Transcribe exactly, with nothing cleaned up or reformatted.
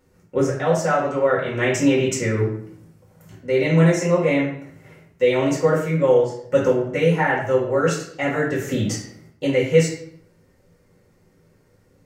was El Salvador in nineteen eighty-two. They didn't win a single game. They only scored a few goals, but the, they had the worst ever defeat in the history